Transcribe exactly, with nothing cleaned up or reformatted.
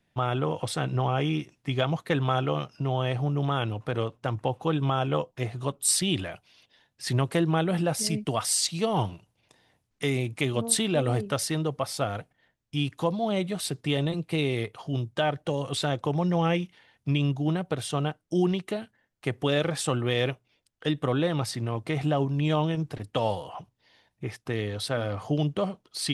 Malo, o sea, no hay, digamos que el malo no es un humano, pero tampoco el malo es Godzilla, sino que el malo es la Ok, situación eh, que ok, Godzilla los está haciendo pasar y cómo ellos se tienen que juntar todos, o sea, cómo no hay ninguna persona única que puede resolver el problema, sino que es la unión entre todos. Este, o sea, juntos, si,